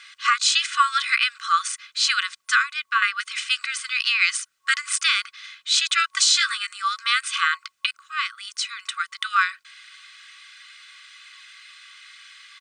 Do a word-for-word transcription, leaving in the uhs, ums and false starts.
Had she followed her impulse, she would have darted by with her fingers in her ears, but instead, she dropped the shilling in the old man's hand and quietly turned toward the door.